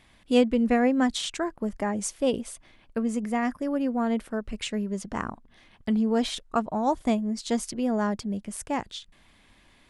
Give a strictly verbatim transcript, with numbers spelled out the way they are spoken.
He had been very much struck with Guy's face. It was exactly what he wanted for a picture he was about, and he wished of all things just to be allowed to make a sketch.